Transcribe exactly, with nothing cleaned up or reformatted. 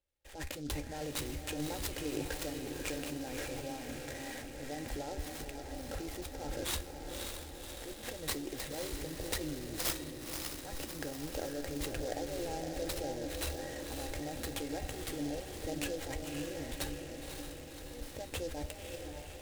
Vacuum technology dramatically extends the drinking life of wine, prevents loss, and increases profit. Drinkfinity is very simple to use. Vacuum guns are located wherever lines are served and are connected directly to the main central vacuum unit. This central vacuum